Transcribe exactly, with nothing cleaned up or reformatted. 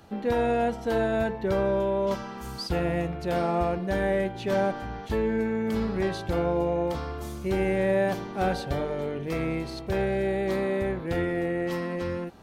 的the door, sent our nature to restore. Hear us, Holy Spirit.